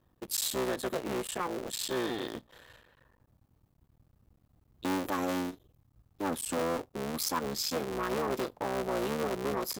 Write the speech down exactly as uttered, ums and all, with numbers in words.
吃的这个预算，我是应该要说无上限嘛，又有点 over， 因为我没有吃